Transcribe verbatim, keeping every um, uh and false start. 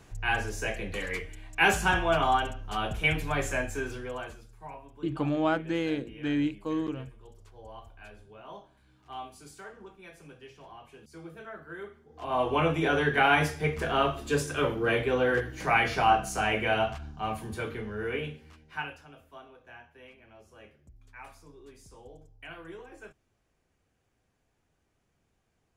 as a secondary. As time went on, uh, came to my senses and realized it's probably ¿Y cómo vas de, de disco duro? Um, so started looking at some additional options. So within our group, uh, one of the other guys picked up just a regular tri-shot Saiga um, from Tokyo Marui. Had a ton of fun with that thing, and I was like, absolutely sold. And I realized that